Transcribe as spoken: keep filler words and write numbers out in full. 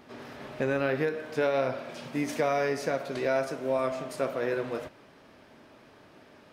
And then I hit uh, these guys after the acid wash and stuff. I hit them with